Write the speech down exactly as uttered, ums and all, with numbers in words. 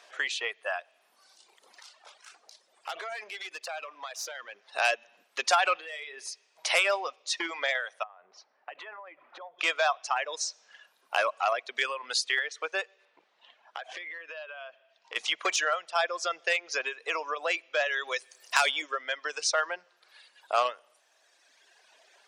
Appreciate that. I'll go ahead and give you the title of my sermon. Uh, the title today is Tale of Two Marathons. I generally don't give out titles. I, I like to be a little mysterious with it. I figure that uh, if you put your own titles on things, that it, it'll relate better with how you remember the sermon. Uh,